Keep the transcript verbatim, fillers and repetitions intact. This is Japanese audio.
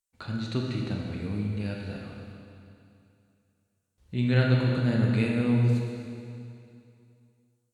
感じ取っていたのが要因であるだろう。イングランド国内のゲームオブ